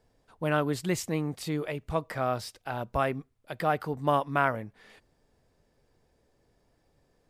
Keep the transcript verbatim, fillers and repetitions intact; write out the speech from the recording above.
when I was listening to a podcast uh, by a guy called Mark Maron.